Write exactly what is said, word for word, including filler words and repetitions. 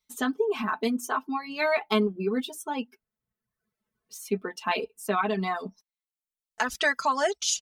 something happened sophomore year and we were just like super tight. So I don't know. After college,